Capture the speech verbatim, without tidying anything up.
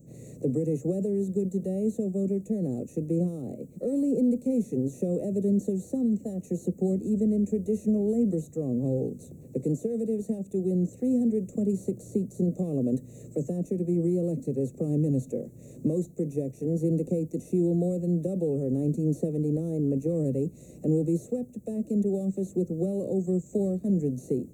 The British weather is good today, so voter turnout should be high. Early indications show evidence of some Thatcher support even in traditional Labour strongholds. The Conservatives have to win three hundred twenty-six seats in Parliament for Thatcher to be re-elected as Prime Minister. Most projections indicate that she will more than double her nineteen seventy-nine majority and will be swept back into office with well over four hundred seats.